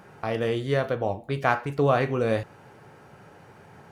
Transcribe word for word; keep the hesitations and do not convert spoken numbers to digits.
ไปเลยเหี้ยไปบอกพี่กั๊กพี่ตัวให้กูเลย